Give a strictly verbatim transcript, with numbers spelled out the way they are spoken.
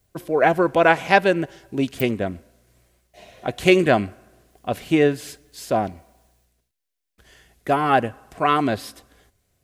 forever, but a heavenly kingdom, a kingdom of his Son. God promised